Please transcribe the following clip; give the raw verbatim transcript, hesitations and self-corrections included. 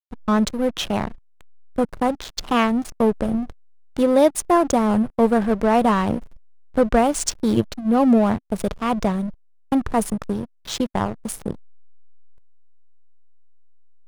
onto her chair. Her clenched hands opened. The lids fell down over her bright eyes. Her breast heaved no more as it had done, and presently she fell asleep.